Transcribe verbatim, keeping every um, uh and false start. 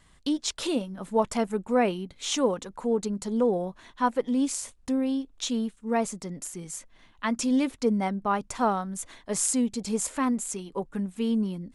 Each king of whatever grade should, according to law, have at least three chief residences, and he lived in them by terms as suited his fancy or convenience.